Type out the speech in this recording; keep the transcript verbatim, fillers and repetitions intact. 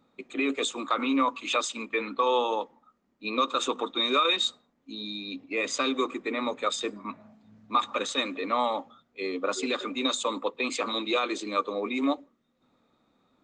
Creo que es un camino que ya se intentó en otras oportunidades y es algo que tenemos que hacer más presente, ¿no? Eh, Brasil y Argentina son potencias mundiales en el automovilismo